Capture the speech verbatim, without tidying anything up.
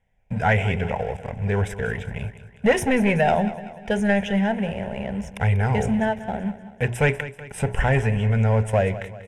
I hated all of them. They were scary to me. This movie, though, doesn't actually have any aliens. I know. Isn't that fun? It's, like, surprising, even though it's, like,